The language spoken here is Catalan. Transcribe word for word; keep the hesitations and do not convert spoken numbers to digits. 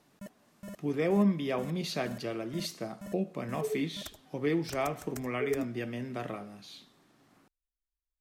Podeu enviar un missatge a la llista OpenOffice o bé usar el formulari d'enviament d'errades.